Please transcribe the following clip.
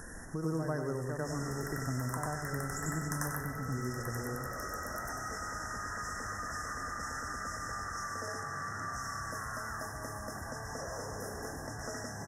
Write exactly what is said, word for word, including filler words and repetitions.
Little by little, the government will become more prosperous, even more confused than it is.